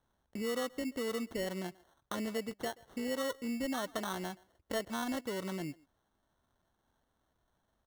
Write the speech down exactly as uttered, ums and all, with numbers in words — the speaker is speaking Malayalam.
യൂറോപ്യൻ ടൂറും ചേർന്ന് അനുവദിച്ച ഹീറോ ഇന്ത്യൻ ഓപ്പൺ ആണ് പ്രധാന ടൂർണമെന്റ്.